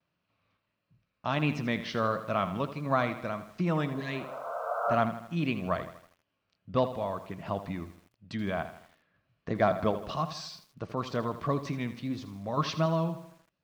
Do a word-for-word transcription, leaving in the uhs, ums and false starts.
I need to make sure that I'm looking right, that I'm feeling right, that I'm eating right. Built Bar can help you do that. They've got Built Puffs, the first ever protein-infused marshmallow